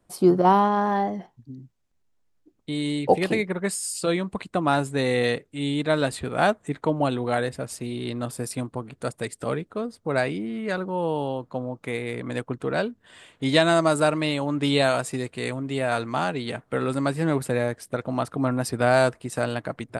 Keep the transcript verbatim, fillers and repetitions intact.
ciudad. Ujú. Y fíjate Ok. que creo que soy un poquito más de ir a la ciudad, ir como a lugares así, no sé si un poquito hasta históricos, por ahí, algo como que medio cultural, y ya nada más darme un día así de que un día al mar y ya, pero los demás días me gustaría estar como más como en una ciudad, quizá en la capital.